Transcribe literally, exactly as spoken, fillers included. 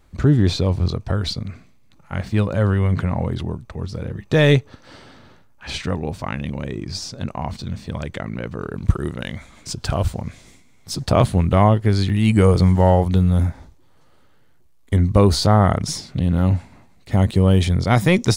improve yourself as a person. I feel everyone can always work towards that every day. I struggle finding ways and often feel like I'm never improving. It's a tough one. It's a tough one, dog, because your ego is involved in the in both sides, you know, calculations. I think the